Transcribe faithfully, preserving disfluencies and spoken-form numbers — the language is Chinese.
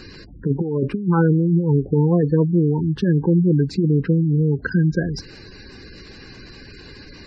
不过，中华人民共和国外交部网站公布的记录中没有刊载。